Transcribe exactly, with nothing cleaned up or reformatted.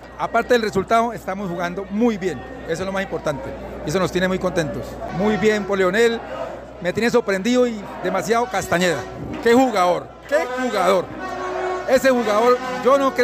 Aparte del resultado, estamos jugando muy bien, eso es lo más importante, y eso nos tiene muy contentos. Muy bien por Leonel, me tiene sorprendido y demasiado Castañeda. ¡Qué jugador! ¡Qué jugador! Ese jugador, yo no creo